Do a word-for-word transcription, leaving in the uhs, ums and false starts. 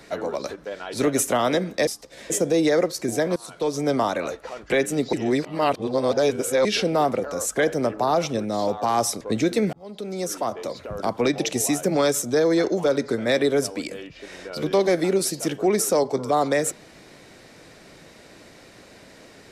reagovale. S druge strane, S A D i evropske zemlje su to zanemarile. Predsjednik u martu donao da je da se više navrata skretana pažnja na opasnost. Međutim, on to nije shvatao, a politički sistem u S A D-u je u velikoj meri razbijen. Zbog toga je virus i cirkulisao oko dva meseca.